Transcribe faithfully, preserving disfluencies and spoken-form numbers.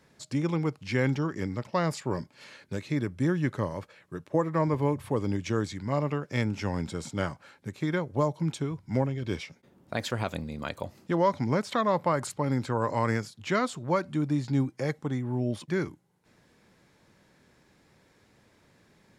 dealing with gender in the classroom. Nikita Biryukov reported on the vote for the New Jersey Monitor and joins us now. Nikita, welcome to Morning Edition. Thanks for having me, Michael. You're welcome. Let's start off by explaining to our audience just what do these new equity rules do?